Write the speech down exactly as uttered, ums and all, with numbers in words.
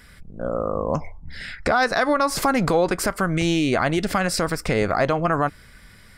No. Guys, everyone else is finding gold except for me. I need to find a surface cave. I don't want to run